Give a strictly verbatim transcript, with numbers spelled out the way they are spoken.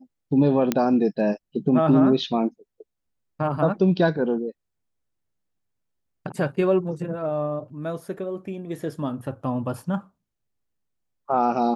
तुम्हें वरदान देता है कि तुम हाँ तीन हाँ। विश मांग सकते हाँ हो, तब हाँ। तुम क्या करोगे? अच्छा, केवल मुझे अ, मैं उससे केवल तीन विशेष मांग सकता हूँ बस ना? हाँ हाँ।